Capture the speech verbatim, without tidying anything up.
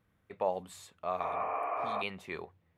bulbs uh, heat into.